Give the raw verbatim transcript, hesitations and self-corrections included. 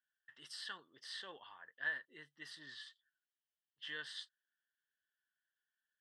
It's so it's so odd. Uh, it, this is just